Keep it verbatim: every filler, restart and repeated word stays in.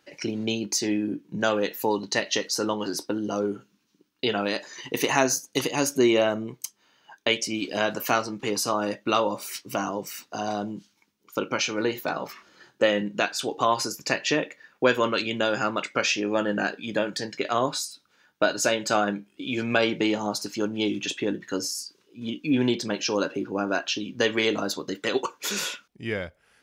actually need to know it for the tech check, so long as it's below, you know, it if it has if it has the um, eighty uh, the thousand P S I blow off valve um, for the pressure relief valve, then that's what passes the tech check. Whether or not you know how much pressure you're running at, you don't tend to get asked. But at the same time, you may be asked if you're new, just purely because you, you need to make sure that people have actually, they realise what they've built. Yeah.